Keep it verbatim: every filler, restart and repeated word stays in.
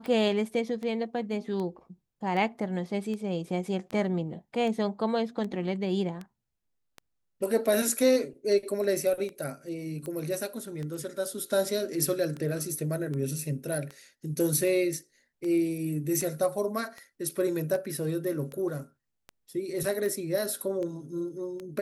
que él esté sufriendo pues de su carácter, no sé si se dice así el término, que son como descontroles de ira. Lo que pasa es que, eh, como le decía ahorita, eh, como él ya está consumiendo ciertas sustancias, eso le altera el sistema nervioso central. Entonces, eh, de cierta forma, experimenta episodios de locura. ¿Sí? Esa agresividad es como un, un- un